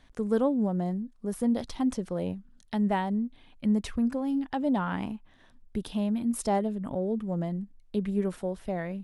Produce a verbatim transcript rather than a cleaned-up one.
The little woman listened attentively, and then, in the twinkling of an eye, became, instead of an old woman, a beautiful fairy.